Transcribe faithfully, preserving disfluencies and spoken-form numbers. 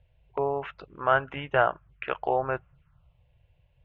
گفت من دیدم که قوم